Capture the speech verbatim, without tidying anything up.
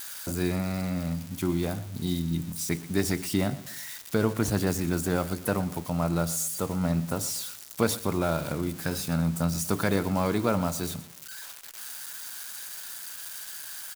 de lluvia y sec- de sequía, pero pues allá sí les debe afectar un poco más las tormentas, pues por la ubicación, entonces tocaría como averiguar más eso.